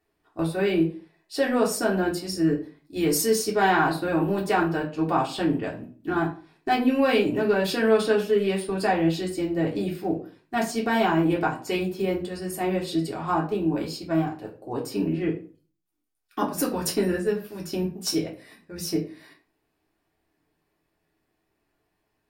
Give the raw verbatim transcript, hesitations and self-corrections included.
哦，所以圣若瑟呢，其实也是西班牙所有木匠的主保圣人。那那因为那个圣若瑟是耶稣在人世间的义父，那西班牙也把这一天就是三月十九号定为西班牙的国庆日。哦，不是国庆日，是父亲节，对不起。